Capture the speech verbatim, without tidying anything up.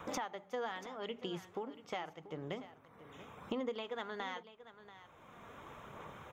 ചതച്ചതാണ് ഒരു ടീസ്പൂൺ ചേർത്തിട്ടുണ്ട്. ഇനി ഇതിലേക്ക് നമ്മൾ